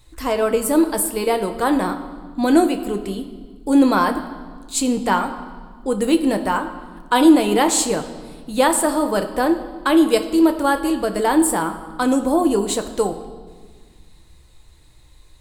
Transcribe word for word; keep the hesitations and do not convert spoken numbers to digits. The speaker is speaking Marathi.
थायरॉइडिझम असलेल्या लोकांना मनोविकृती, उन्माद, चिंता, उद्विग्नता आणि नैराश्य यासह वर्तन आणि व्यक्तिमत्वातील बदलांचा अनुभव येऊ शकतो.